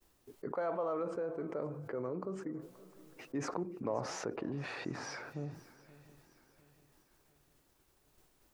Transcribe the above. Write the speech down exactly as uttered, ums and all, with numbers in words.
Qual é a palavra certa, então? Que eu não consigo. Escutar. Nossa, que difícil.